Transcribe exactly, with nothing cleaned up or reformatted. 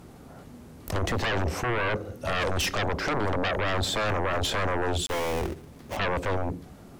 In two thousand four, uh, in the Chicago Tribune about Ron Santo, Ron Santo was a Hall of Fame